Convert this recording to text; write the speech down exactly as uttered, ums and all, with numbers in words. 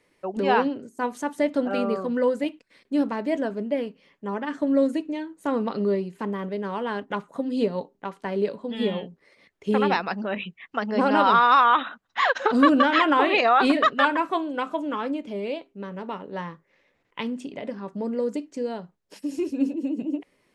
Đúng chưa? Đúng, xong sắp xếp thông tin thì Ừ. không logic. Nhưng mà bà biết là vấn đề nó đã không logic nhá. Xong rồi mọi người phàn nàn với nó là đọc không hiểu, đọc tài liệu không Ừ. hiểu. Xong nó Thì bảo mọi người mọi người nó ngờ nó bảo o. ừ nó nó Không nói hiểu á. ý nó nó không nó không nói như thế mà nó bảo là anh chị đã được học môn logic chưa?